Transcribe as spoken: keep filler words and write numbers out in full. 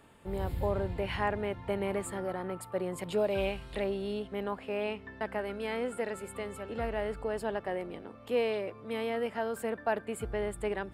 Por dejarme tener esa gran experiencia. Lloré, reí, me enojé. La academia es de resistencia y le agradezco eso a la academia, ¿no? Que me haya dejado ser partícipe de este gran